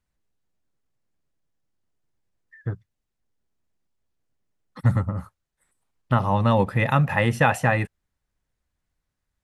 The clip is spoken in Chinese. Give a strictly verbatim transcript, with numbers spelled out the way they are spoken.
那好，那我可以安排一下下一